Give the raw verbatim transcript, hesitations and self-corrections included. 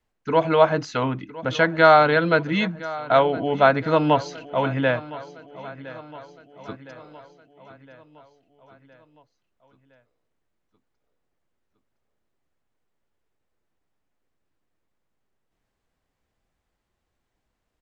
تروح لواحد سعودي بشجع ريال مدريد او وبعد كده النصر او الهلال.